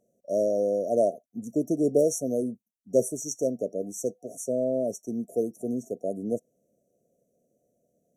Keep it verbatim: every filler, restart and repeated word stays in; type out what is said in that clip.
Euh, alors, du côté des baisses, on a eu Dassault Systèmes qui a perdu sept pour cent, S T Microelectronics qui a perdu neuf pour cent.